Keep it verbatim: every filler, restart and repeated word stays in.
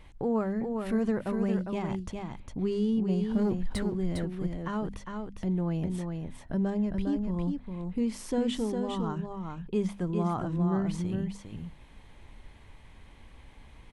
Or, or further, further away, away yet, yet, we, we may hope, may to, hope live to live without, without annoyance, annoyance among, a, among people a people whose social, whose social law, law is the law, is the of, law mercy. of mercy.